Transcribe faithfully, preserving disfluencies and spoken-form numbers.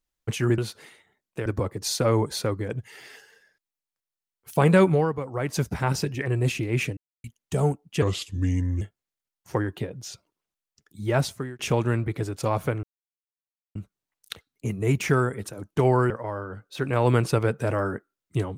want you to read this. They're the book. It's so, so good. Find out more about rites of passage and initiation. They don't just mean for your kids. Yes, for your children, because it's often in nature, it's outdoors. There are certain elements of it that are, you know,